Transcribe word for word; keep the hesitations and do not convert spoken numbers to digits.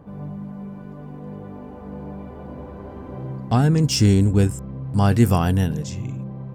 I am in tune with my divine energy.